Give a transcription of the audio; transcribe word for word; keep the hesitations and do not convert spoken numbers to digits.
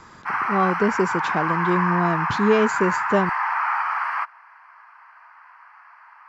Wow, this is a challenging one. P A system.